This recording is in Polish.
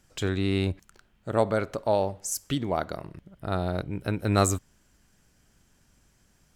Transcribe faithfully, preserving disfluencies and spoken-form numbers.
czyli Robert O. Speedwagon. Nazwa